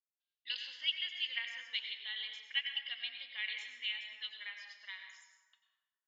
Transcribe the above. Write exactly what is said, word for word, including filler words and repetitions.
Los aceites y grasas vegetales prácticamente carecen de ácidos grasos trans.